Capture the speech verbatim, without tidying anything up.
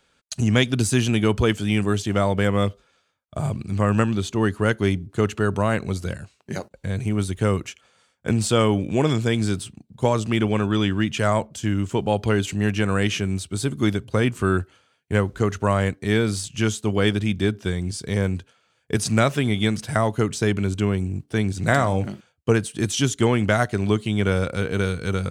you make the decision to go play for the University of Alabama. Um, if I remember the story correctly, Coach Bear Bryant was there. Yep. And he was the coach. And so one of the things that's caused me to want to really reach out to football players from your generation, specifically that played for, you know, Coach Bryant, is just the way that he did things. And it's nothing against how Coach Saban is doing things now, okay. but it's it's just going back and looking at a at a at a